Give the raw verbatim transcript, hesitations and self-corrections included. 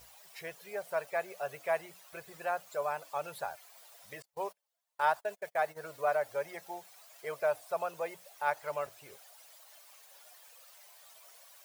क्षेत्रीय सरकारी अधिकारी पृथ्वीराज चौहान अनुसार विस्फोट आतंककारीहरूद्वारा गरिएको एउटा समन्वयित आक्रमण थियो।